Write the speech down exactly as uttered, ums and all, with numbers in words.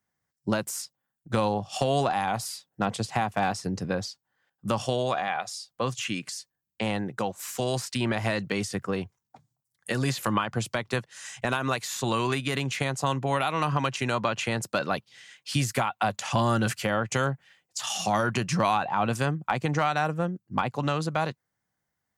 Let's go whole ass, not just half ass into this, the whole ass, both cheeks, and go full steam ahead, basically, at least from my perspective. And I'm like slowly getting Chance on board. I don't know how much you know about Chance, but like he's got a ton of character. It's hard to draw it out of him. I can draw it out of him. Michael knows about it.